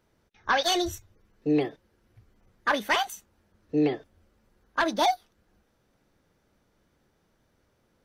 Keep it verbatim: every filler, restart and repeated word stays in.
Are we enemies? No. Are we friends? No. Are we gay?